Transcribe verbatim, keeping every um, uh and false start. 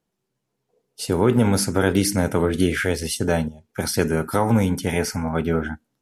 Сегодня мы собрались на это важнейшее заседание, преследуя кровные интересы молодежи.